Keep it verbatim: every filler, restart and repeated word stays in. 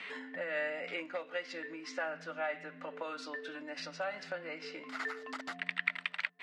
uh, in cooperation with me, started to write a proposal to the National Science Foundation.